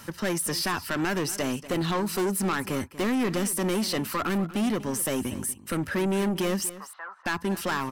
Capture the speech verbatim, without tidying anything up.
place to shop for Mother's Day, then Whole Foods Market. They're your destination for unbeatable savings. From premium gifts, shopping flowers,